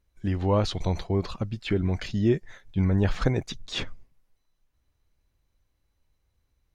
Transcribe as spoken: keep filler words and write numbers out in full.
Les voix sont entre autres habituellement criées d'une manière frénétique.